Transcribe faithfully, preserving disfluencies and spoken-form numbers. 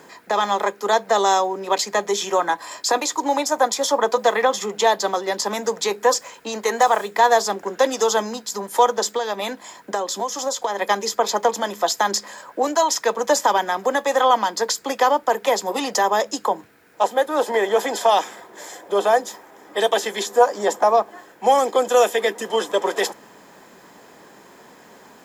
davant el rectorat de la Universitat de Girona. S'han viscut moments de tensió, sobretot darrere els jutjats, amb el llançament d'objectes i intent de barricades amb contenidors enmig d'un fort desplegament dels Mossos d'Esquadra que han dispersat els manifestants. Un dels que protestaven amb una pedra a la mà ens explicava per què es mobilitzava i com. Els mètodes, mira, jo fins fa dos anys era pacifista i estava molt en contra de fer aquest tipus de protesta.